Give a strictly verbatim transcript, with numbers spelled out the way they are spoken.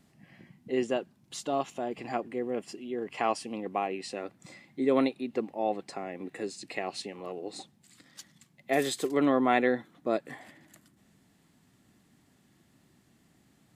is that stuff that can help get rid of your calcium in your body. So you don't want to eat them all the time because of the calcium levels. As just a reminder, but